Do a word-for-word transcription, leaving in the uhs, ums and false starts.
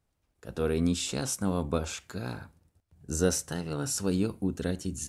которая несчастного башка заставила свое утратить